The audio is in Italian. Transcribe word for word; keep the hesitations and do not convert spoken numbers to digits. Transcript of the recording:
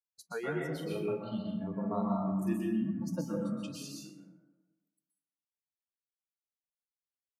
esperienza sulla macchina romana Zedini la stagione successiva.